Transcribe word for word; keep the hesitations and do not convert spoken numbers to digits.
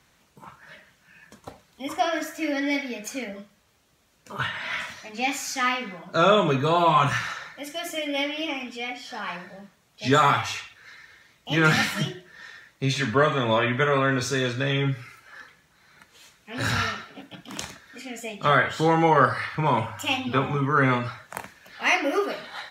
This goes to Olivia too. And Jess Scheibel. Oh my God. This goes to Olivia and Jess Scheibel. Jess Josh. And you know, Jesse. He's your brother-in-law. You better learn to say his name. I'm just gonna, just gonna say Josh. All right, four more. Come on. Ten more. Don't move around. I'm moving.